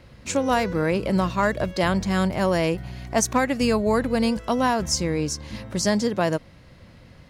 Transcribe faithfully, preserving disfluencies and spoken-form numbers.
Central Library in the heart of downtown L A as part of the award-winning Aloud series presented by the